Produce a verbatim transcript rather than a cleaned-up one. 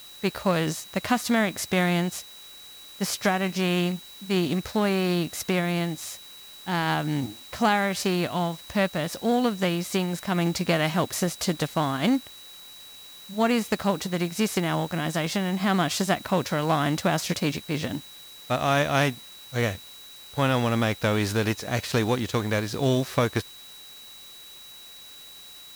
because the customer experience, the strategy, the employee experience, um, clarity of purpose, all of these things coming together helps us to define what is the culture that exists in our organisation and how much does that culture align to our strategic vision. I, I okay. Point I want to make though is that it's actually what you're talking about is all focused